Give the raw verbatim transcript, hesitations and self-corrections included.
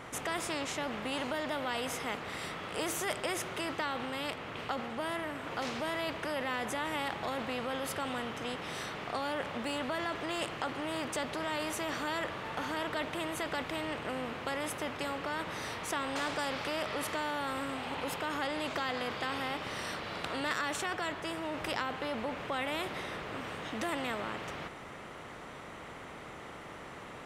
इसका शीर्षक Birbal the vice है। इस इस किताब में अकबर अकबर एक राजा है और बीरबल उसका मंत्री, और बीरबल अपनी अपनी चतुराई से हर हर कठिन से कठिन परिस्थितियों का सामना करके उसका उसका हल निकाल लेता है। मैं आशा करती हूँ कि आप ये बुक पढ़ें। धन्यवाद।